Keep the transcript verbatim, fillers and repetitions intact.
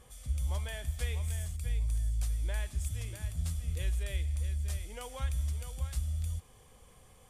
My man Face, My man Face. Majesty, Majesty is a, is a, you know what? You know what?